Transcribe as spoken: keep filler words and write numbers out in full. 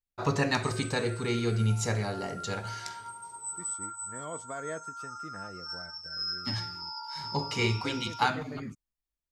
poterne approfittare pure io di iniziare a leggere. Sì, sì, ne ho svariate centinaia, guarda. E... ok, quindi... Am-